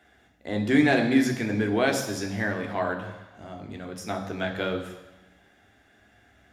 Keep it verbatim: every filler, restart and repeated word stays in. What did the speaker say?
And doing that in music in the Midwest is inherently hard. Um, you know, it's not the mecca of